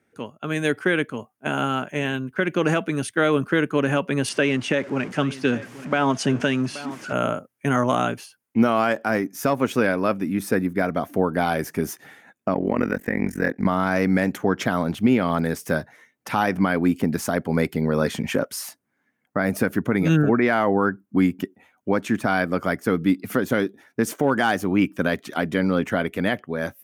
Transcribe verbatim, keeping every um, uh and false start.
I mean, they're critical uh, and critical to helping us grow and critical to helping us stay in check when it comes to balancing things uh, in our lives. No, I, I selfishly, I love that you said you've got about four guys, because uh, one of the things that my mentor challenged me on is to tithe my week in disciple making relationships. Right. So if you're putting a mm. forty hour work week, what's your tithe look like? So it'd be for, so there's four guys a week that I, I generally try to connect with.